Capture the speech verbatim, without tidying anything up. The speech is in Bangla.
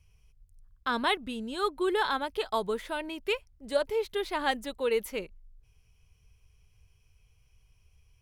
আমার বিনিয়োগগুলো আমাকে অবসর নিতে যথেষ্ট সাহায্য করেছে।